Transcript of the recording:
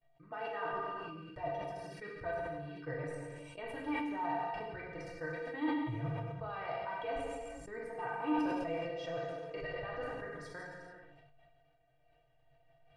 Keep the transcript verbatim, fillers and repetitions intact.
might not believe that Jesus is truly present in the Eucharist, and sometimes that can bring discouragement. Yeah. But I guess the reason that I'm so excited to show it is that that doesn't bring discouragement.